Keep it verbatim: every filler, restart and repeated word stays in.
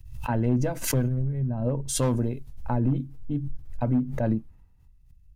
a Leia fue revelado sobre Ali ibn Abi Talib.